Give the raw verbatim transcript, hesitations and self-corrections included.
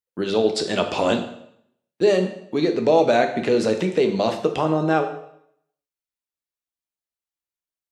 results in a punt. Then we get the ball back because I think they muffed the punt on that